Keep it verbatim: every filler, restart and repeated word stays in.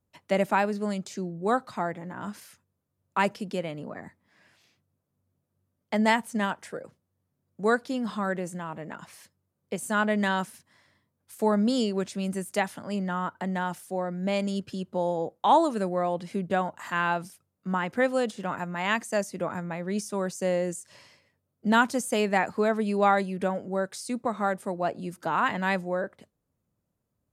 that if I was willing to work hard enough, I could get anywhere. And that's not true. Working hard is not enough. It's not enough for me, which means it's definitely not enough for many people all over the world who don't have my privilege, who don't have my access, who don't have my resources. Not to say that whoever you are, you don't work super hard for what you've got. And I've worked